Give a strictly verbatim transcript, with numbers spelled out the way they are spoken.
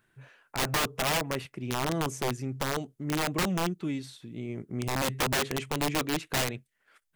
adotar umas crianças, então me lembrou muito isso e me remeteu bastante quando eu joguei Skyrim.